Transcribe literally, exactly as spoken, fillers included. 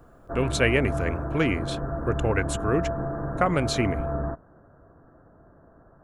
"Don't say anything, please," retorted Scrooge. "Come and see me."